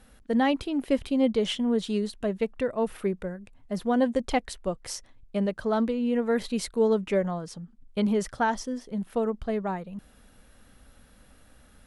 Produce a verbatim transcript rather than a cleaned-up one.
The nineteen fifteen edition was used by Victor O. Freeburg as one of the textbooks in the Columbia University School of Journalism in his classes in photoplay writing.